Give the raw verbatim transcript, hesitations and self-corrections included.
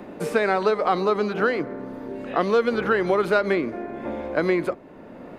saying I live, I'm living the dream. I'm living the dream. What does that mean? That means